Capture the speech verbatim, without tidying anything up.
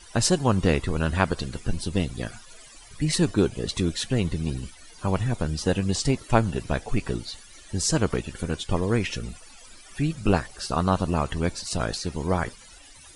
I said one day to an inhabitant of Pennsylvania, "Be so good as to explain to me how it happens that an estate founded by Quakers is celebrated for its toleration. Freed blacks are not allowed to exercise civil rights.